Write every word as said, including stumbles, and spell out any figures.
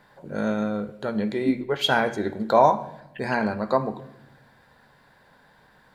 uh, trong những cái website thì cũng có. Thứ hai là nó có một